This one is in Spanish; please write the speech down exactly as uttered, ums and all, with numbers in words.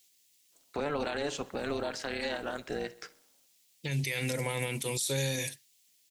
pueden lograr eso, pueden lograr salir adelante de esto. Entiendo, hermano. Entonces,